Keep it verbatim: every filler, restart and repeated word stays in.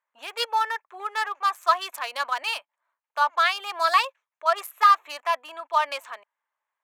यदि बनोट पूर्ण रूपमा सही छैन भने तपाईँले मलाई पैसा फिर्ता दिनुपर्नेछ नि।